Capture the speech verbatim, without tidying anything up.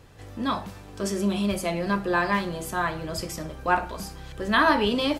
No. Entonces imagínense, había una plaga en esa, you know, sección de cuartos. Pues nada, vine,